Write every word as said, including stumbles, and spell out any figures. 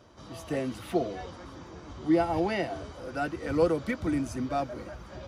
stands for. We are aware that a lot of people in Zimbabwe